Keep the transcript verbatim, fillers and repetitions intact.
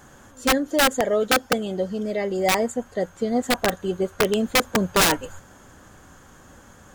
La acción se desarrolla obteniendo generalidades abstracciones a partir de experiencias puntuales.